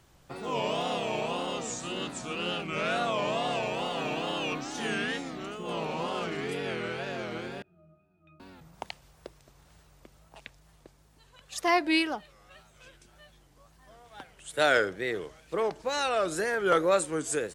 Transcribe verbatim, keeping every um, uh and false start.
Šta je bilo? Šta je bilo? Propala zemlja, gospođice.